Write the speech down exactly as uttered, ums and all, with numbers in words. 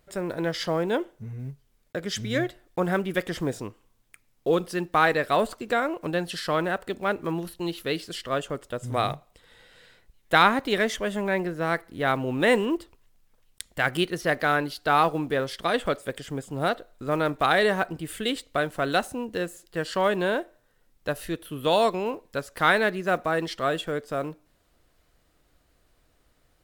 dann an der Scheune mhm. äh, gespielt mhm. und haben die weggeschmissen. Und sind beide rausgegangen und dann ist die Scheune abgebrannt. Man wusste nicht, welches Streichholz das mhm. war. Da hat die Rechtsprechung dann gesagt, ja, Moment, da geht es ja gar nicht darum, wer das Streichholz weggeschmissen hat, sondern beide hatten die Pflicht, beim Verlassen des, der Scheune dafür zu sorgen, dass keiner dieser beiden Streichhölzern